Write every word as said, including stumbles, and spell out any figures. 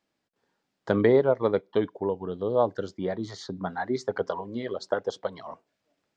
També era redactor i col·laborador d'altres diaris i setmanaris de Catalunya i l'Estat espanyol.